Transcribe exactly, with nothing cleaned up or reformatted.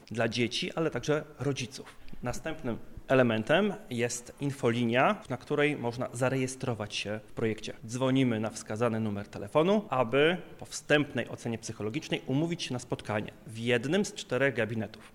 dla dzieci, ale także rodziców. Następnym elementem jest infolinia, na której można zarejestrować się w projekcie. Dzwonimy na wskazany numer telefonu, aby po wstępnej ocenie psychologicznej umówić się na spotkanie w jednym z czterech gabinetów.